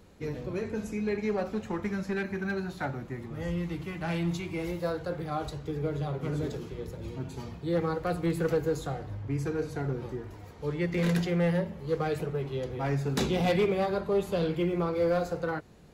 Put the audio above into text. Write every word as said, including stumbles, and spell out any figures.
तो भैया कंसीलर की बात करो, छोटी कंसीलर कितने बजे स्टार्ट होती है? भैया ये देखिए ढाई इंची की है, ये ज्यादातर बिहार, छत्तीसगढ़, झारखंड में चलती है सर। अच्छा, ये हमारे पास बीस रुपए से स्टार्ट है। बीस रुपए से स्टार्ट होती है। और ये तीन इंची में है, ये बाईस रुपए की है। बाईस रुपए। ये हैवी में अगर कोई सेल की भी मांगेगा सत्रह